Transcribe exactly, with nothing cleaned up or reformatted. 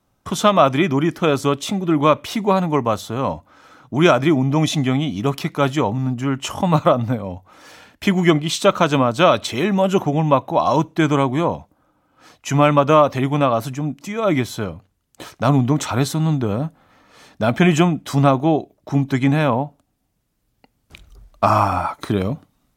초삼 아들이 놀이터에서 친구들과 피구하는 걸 봤어요. 우리 아들이 운동신경이 이렇게까지 없는 줄 처음 알았네요. 피구 경기 시작하자마자 제일 먼저 공을 맞고 아웃되더라고요. 주말마다 데리고 나가서 좀 뛰어야겠어요. 난 운동 잘했었는데. 남편이 좀 둔하고 굼뜨긴 해요. 아, 그래요?